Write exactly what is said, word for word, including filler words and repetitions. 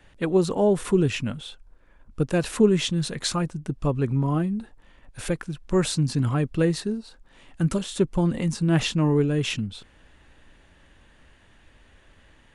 It was all foolishness, but that foolishness excited the public mind, affected persons in high places, and touched upon international relations.